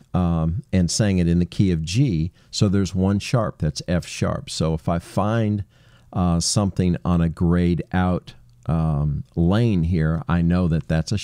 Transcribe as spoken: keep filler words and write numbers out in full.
um, and sang it in the key of G. So there's one sharp, that's F sharp. So if I find uh, something on a grayed out um, lane here, I know that that's a